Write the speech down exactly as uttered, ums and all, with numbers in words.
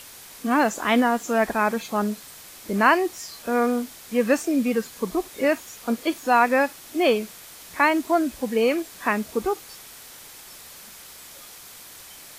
Ja, das eine hast du ja gerade schon genannt. Ähm, wir wissen, wie das Produkt ist und ich sage, nee, kein Kundenproblem, kein Produkt.